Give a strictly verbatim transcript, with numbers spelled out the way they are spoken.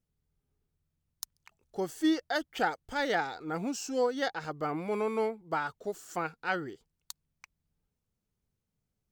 Kofi atwa paya a n'ahosuo yɛ ahabammono no baako fa awe.